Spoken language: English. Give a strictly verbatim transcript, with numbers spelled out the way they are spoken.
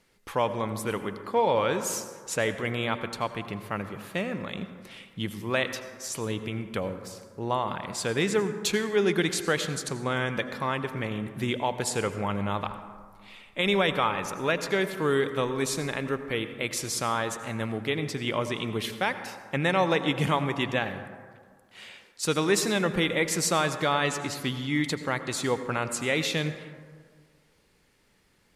problems that it would cause, say bringing up a topic in front of your family, you've let sleeping dogs lie. So these are two really good expressions to learn that kind of mean the opposite of one another. Anyway guys, let's go through the listen and repeat exercise and then we'll get into the Aussie English fact and then I'll let you get on with your day. So the listen and repeat exercise, guys, is for you to practice your pronunciation